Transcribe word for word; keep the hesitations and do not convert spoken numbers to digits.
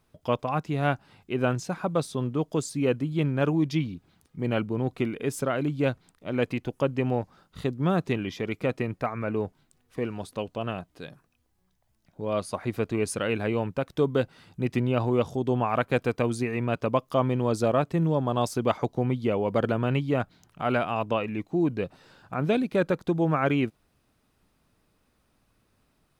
مقاطعتها إذا انسحب الصندوق السيادي النرويجي من البنوك الإسرائيلية التي تقدم خدمات لشركات تعمل في المستوطنات. وصحيفة إسرائيل هيوم تكتب: نتنياهو يخوض معركة توزيع ما تبقى من وزارات ومناصب حكومية وبرلمانية على أعضاء الليكود. عن ذلك تكتب معريف: